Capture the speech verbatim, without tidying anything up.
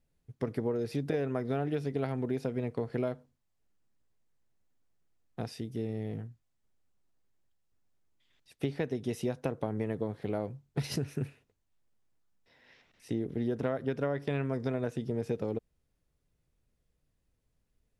Porque por decirte, del McDonald's yo sé que las hamburguesas vienen congeladas. Así que fíjate que si hasta el pan viene congelado. Sí, pero yo, traba- yo trabajé en el McDonald's, así que me sé todo lo...